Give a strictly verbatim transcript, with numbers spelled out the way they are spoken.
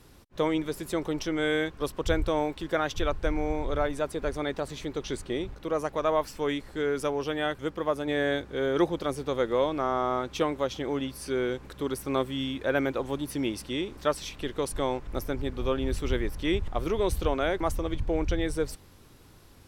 Tą inwestycją kończymy rozpoczętą kilkanaście lat temu realizację tzw. trasy świętokrzyskiej, która zakładała w swoich założeniach wyprowadzenie ruchu tranzytowego na ciąg właśnie ulic, który stanowi element obwodnicy miejskiej, trasę siekierkowską następnie do Doliny Służewieckiej, a w drugą stronę ma stanowić połączenie ze